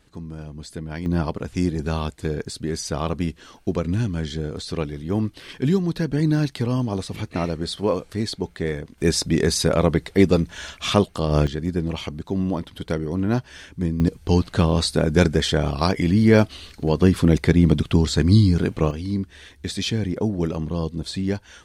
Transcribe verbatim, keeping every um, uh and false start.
بكم مستمعينا عبر أثير إذاعة إس بي إس عربي وبرنامج أستراليا اليوم. اليوم متابعينا الكرام على صفحتنا على فيسبوك إس بي إس Arabic أيضا حلقة جديدة نرحب بكم وأنتم تتابعوننا من بودكاست دردشة عائلية، وضيفنا الكريم الدكتور سمير إبراهيم، استشاري أول أمراض نفسية